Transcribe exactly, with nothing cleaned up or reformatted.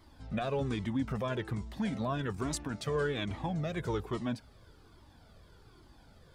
Not only do we provide a complete line of respiratory and home medical equipment,